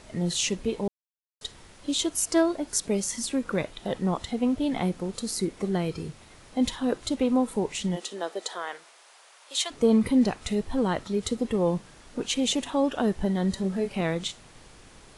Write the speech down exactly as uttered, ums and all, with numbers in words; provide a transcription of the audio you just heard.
and as should be authorized, he should still express his regret at not having been able to suit the lady, and hope to be more fortunate another time. He should then conduct her politely to the door, which he should hold open until her carriage